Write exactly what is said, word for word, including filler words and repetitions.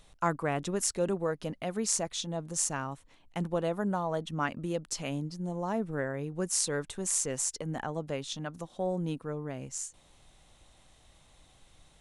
Our graduates go to work in every section of the South, and whatever knowledge might be obtained in the library would serve to assist in the elevation of the whole Negro race.